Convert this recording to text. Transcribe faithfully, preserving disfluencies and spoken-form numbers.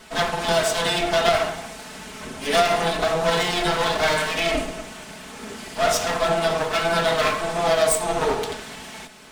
لا شريك له إله الأولين والآخرين وأشهد أن محمدا عبده ورسوله